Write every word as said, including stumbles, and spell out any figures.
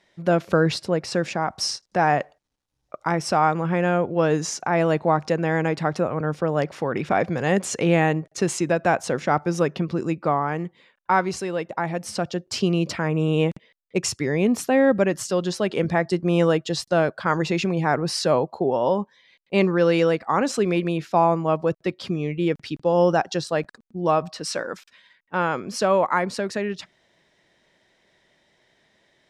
The first like surf shops that I saw in Lahaina was I like walked in there and I talked to the owner for like forty-five minutes, and to see that that surf shop is like completely gone. Obviously, like I had such a teeny tiny experience there, but it still just like impacted me. Like just the conversation we had was so cool and really like honestly made me fall in love with the community of people that just like love to surf. Um, so I'm so excited to talk